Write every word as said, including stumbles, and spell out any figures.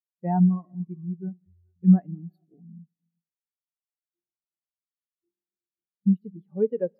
Wärme und die Liebe immer in uns wohnen. Ich möchte dich heute dazu